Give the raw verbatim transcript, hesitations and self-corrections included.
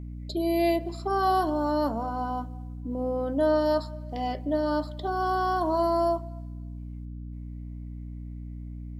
Tibcha Munach et Nachta